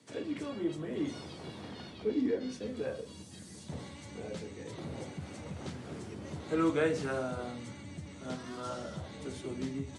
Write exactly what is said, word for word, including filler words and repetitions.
Why'd you call me mate? Why do you ever say that? That's okay. Hello guys, uh, I'm uh, Joshua Bibi.